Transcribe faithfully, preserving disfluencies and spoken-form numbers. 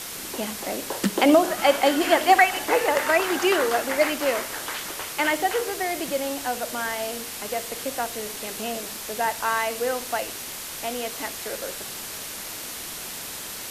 Yeah, right. And most, and, and, yeah, right, right, right, we do, we really do. And I said this at the very beginning of my, I guess, the kickoff to this campaign, was that I will fight any attempt to reverse it.